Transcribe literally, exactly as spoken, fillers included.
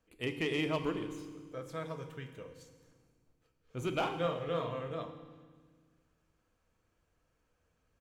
A K A Halberdius. That's not how the tweet goes. Is it not? No, no, no, no.